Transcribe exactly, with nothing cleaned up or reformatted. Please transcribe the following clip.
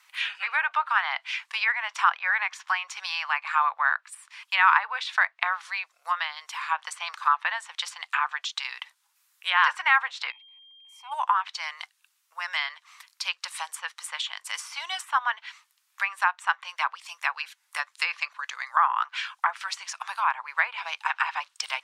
We wrote a book on it, but you're going to tell, you're going to explain to me like how it works. You know, I wish for every woman to have the same confidence of just an average dude. Yeah. Just an average dude. So often women take defensive positions. As soon as someone brings up something that we think that we've that they think we're doing wrong, our first thing is, oh my God, are we right? Have I have I did I